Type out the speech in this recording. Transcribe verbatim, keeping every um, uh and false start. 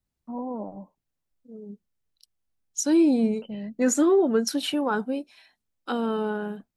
哦嗯，所以，OK，有时候我们出去玩会，呃，